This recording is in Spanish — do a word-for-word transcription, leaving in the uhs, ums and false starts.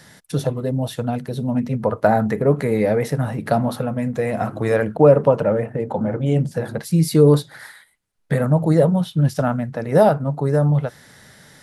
su salud emocional, que es sumamente importante. Creo que a veces nos dedicamos solamente a cuidar el cuerpo a través de comer bien, hacer ejercicios, pero no cuidamos nuestra mentalidad, no cuidamos la